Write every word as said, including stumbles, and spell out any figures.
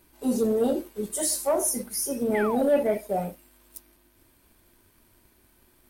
Igenni yettusefḍ seg usigna-nni aberkan.